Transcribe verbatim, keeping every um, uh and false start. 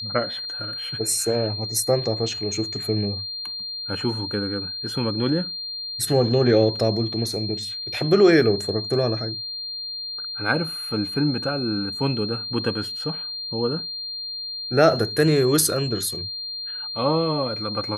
لا شفتهاش. بس آه، هتستمتع فشخ لو شفت الفيلم ده. هشوفه كده كده، اسمه ماجنوليا. اسمه ماجنوليا، اه، بتاع بول توماس اندرسون. بتحب له ايه لو اتفرجت له على حاجه؟ انا عارف الفيلم بتاع الفندق ده، بودابست، صح هو ده؟ لا، ده التاني ويس اندرسون. اه اتلخبطت